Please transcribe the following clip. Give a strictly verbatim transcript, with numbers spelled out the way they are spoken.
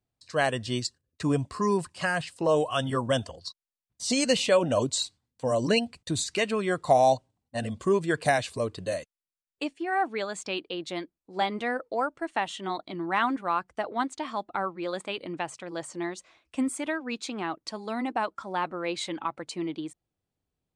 strategies to improve cash flow on your rentals. See the show notes for a link to schedule your call and improve your cash flow today. If you're a real estate agent, lender, or professional in Round Rock that wants to help our real estate investor listeners, consider reaching out to learn about collaboration opportunities.